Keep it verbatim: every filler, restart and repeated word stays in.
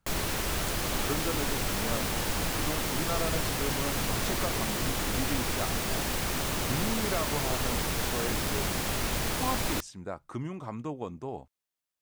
그런 점에서 보면 우리나라는 지금은 정책과 방송이 분리되어 있지 않고 금융이라고 하는 부서에 포함되어 있습니다. 금융감독원도